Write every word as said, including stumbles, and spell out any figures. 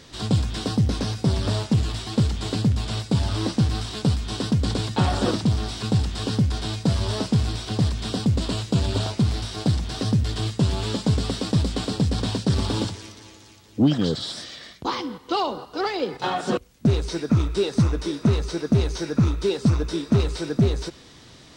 Winners. One, two, three. Dance to the beat, dance to the beat, dance to the dance to the beat, dance to the beat, dance to the dance.